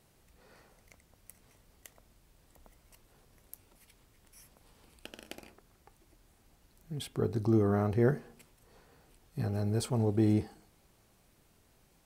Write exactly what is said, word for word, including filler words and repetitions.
Spread the glue around here, and then this one will be